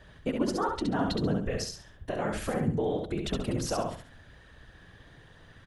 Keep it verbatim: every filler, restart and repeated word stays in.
It was not to Mount Olympus that our friend Bold betook himself.